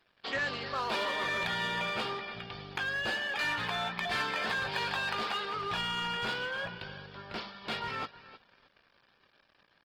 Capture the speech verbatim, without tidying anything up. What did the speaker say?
anymore.